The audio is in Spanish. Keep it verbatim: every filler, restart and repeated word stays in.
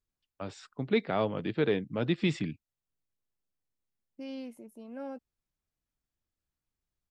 Más complicado, más diferente, más difícil. Sí, sí, sí, no,